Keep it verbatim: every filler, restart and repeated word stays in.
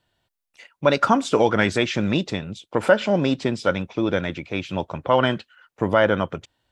When it comes to organization meetings, professional meetings that include an educational component provide an opportunity